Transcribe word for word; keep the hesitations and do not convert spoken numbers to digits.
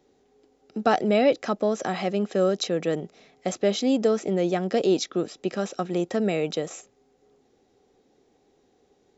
but married couples are having fewer children, especially those in the younger age groups because of later marriages.